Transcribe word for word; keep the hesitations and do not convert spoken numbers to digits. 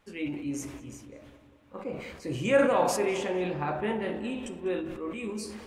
ring is easier. Okay, so here the oxidation will happen and it will produce